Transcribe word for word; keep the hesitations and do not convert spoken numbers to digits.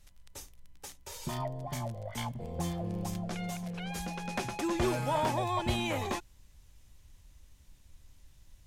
Do you want it?